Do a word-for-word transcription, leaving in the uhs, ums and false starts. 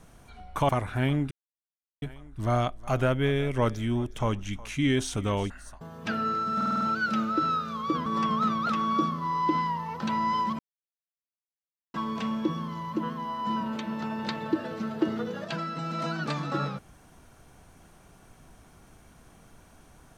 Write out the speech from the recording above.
فرهنگ و ادب رادیو تاجیکی صدای